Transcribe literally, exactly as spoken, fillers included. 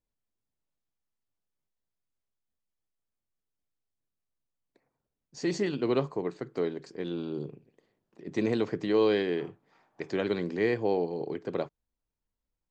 Sí, sí, lo conozco, perfecto. El, ex- el- ¿tienes el objetivo de, de estudiar algo en inglés o, o irte para